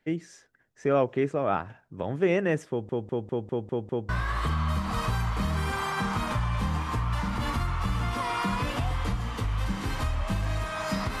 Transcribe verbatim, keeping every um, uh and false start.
Case, sei lá o que, sei lá. Ah, vamos ver, né? Se for, for, for, for, for, for, for-